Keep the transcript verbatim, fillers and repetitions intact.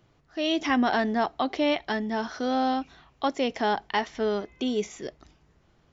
He time and OK and her object F this.